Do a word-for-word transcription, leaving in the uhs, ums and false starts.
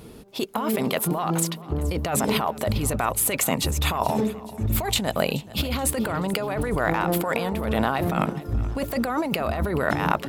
He often gets lost. It doesn't help that he's about six inches tall. Fortunately, he has the Garmin Go Everywhere app for Android and iPhone. With the Garmin Go Everywhere app,